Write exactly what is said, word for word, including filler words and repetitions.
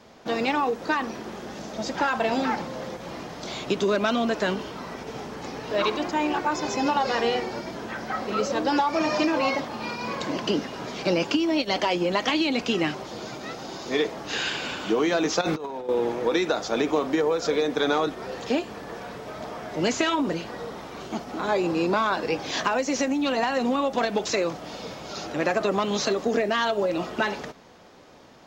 Te vinieron a buscar. Entonces cada pregunta. ¿Y tus hermanos dónde están? Pedrito está ahí en la casa haciendo la tarea. Y Lizardo andaba por la esquina ahorita. En la esquina. En la esquina y en la calle. En la calle y en la esquina. Mire, yo vi a Lizardo ahorita. Salí con el viejo ese que es entrenador. ¿Qué? ¿Con ese hombre? Ay, mi madre. A ver si ese niño le da de nuevo por el boxeo. De verdad que a tu hermano no se le ocurre nada bueno. Vale.